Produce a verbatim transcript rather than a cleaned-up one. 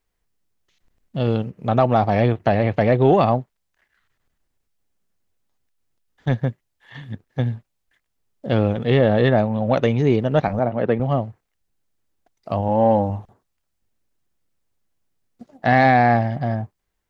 Ừ, đàn ông là phải phải phải gai gú hả không? Ừ, ý là ý là ngoại tình cái gì, nó nói thẳng ra là ngoại tình đúng không? Ồ. À. À.